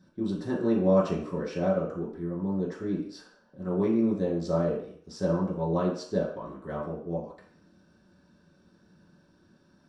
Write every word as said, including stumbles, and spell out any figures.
He was intently watching for a shadow to appear among the trees, and awaiting with anxiety the sound of a light step on the gravel walk.